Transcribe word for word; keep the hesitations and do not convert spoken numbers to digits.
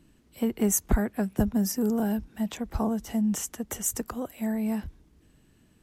It is part of the Missoula Metropolitan Statistical Area.